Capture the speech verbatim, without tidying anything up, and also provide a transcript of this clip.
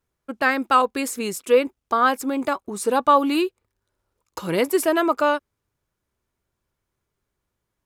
Time पावपी Swiss train पांच मिनटां उसरां पावली? खरेंच दिसना म्हाका.